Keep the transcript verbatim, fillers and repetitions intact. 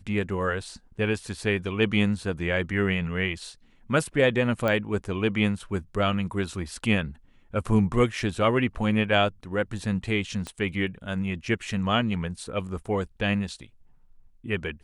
Diodorus, that is to say, the Libyans of the Iberian race, must be identified with the Libyans with brown and grizzly skin, of whom Brugsch has already pointed out the representations figured on the Egyptian monuments of the fourth dynasty. Ibid.